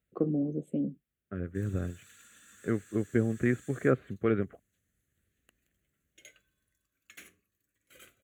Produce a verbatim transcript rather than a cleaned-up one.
comuns, assim. É verdade. Eu, eu perguntei isso porque, assim, por exemplo,